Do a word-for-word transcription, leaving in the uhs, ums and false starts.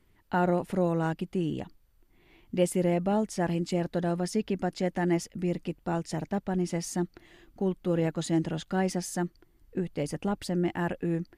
Aro frolaaki tiia. Desiree Baltzarhin certodauva sikipa Chetanes Birgit Baltzar Tapanisessa, Kulttuurijakosentros Kaisassa, Yhteiset lapsemme ry,